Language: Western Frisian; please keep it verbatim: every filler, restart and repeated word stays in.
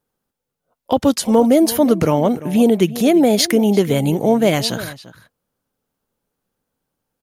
Op it moment fan de brân wiene der gjin minsken yn de wenning oanwêzich.